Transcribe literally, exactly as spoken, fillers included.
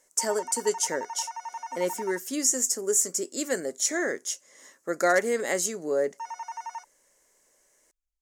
tell it to the church. And if he refuses to listen to even the church, regard him as you would